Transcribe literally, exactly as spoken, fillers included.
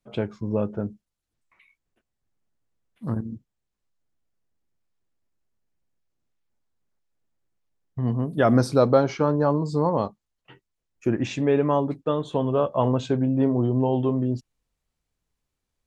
yapacaksın zaten. Aynen. Hı hı. Ya mesela ben şu an yalnızım ama şöyle işimi elime aldıktan sonra anlaşabildiğim, uyumlu olduğum bir